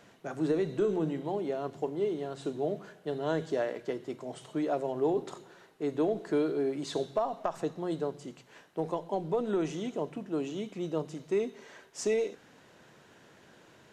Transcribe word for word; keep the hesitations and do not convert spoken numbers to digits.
Ben, vous avez deux monuments, il y a un premier, il y a un second, il y en a un qui a, qui a été construit avant l'autre, et donc euh, ils ne sont pas parfaitement identiques. Donc en, en bonne logique, en toute logique, l'identité, c'est